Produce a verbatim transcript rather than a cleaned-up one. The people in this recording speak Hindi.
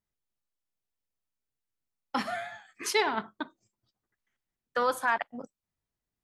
अच्छा। तो वो सारा